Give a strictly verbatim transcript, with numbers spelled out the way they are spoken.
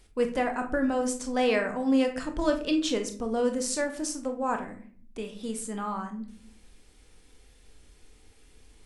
with their uppermost layer only a couple of inches below the surface of the water, they hasten on.